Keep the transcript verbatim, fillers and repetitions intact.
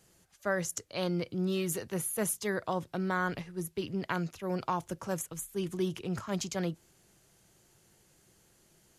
First in news, the sister of a man who was beaten and thrown off the cliffs of Slieve League in County Donegal